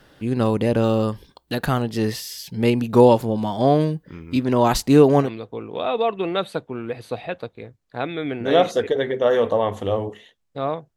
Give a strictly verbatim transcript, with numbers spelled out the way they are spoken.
you know, that uh that kind of just made me go off on my own, مم. even though I still want to. الكلام ده كله اه برضه لنفسك ولصحتك، يعني اهم من اي لنفسك شيء. كده كده، ايوه طبعا في الاول. اه